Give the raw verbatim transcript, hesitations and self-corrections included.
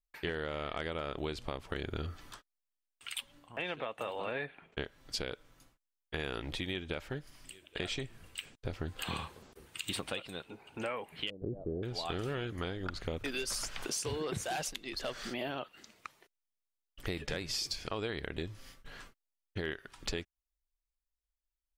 Here, uh, I got a whiz pop for you though. Oh, ain't about that life. Here, that's it. And do you need a death ring? Is she? Death ring. He's not taking it. No. Yeah. Alright, Magnum's got. Dude, this this little assassin dude's helping me out. Hey, diced. Oh, there you are, dude. Here, take.